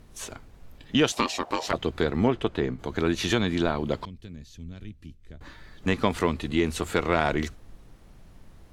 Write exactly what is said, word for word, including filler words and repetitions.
Io stesso ho pensato per molto tempo che la decisione di Lauda contenesse una ripicca nei confronti di Enzo Ferrari, il